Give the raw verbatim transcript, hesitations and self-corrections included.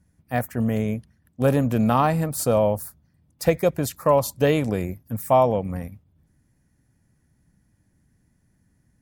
after me, let him deny himself, take up his cross daily, and follow me.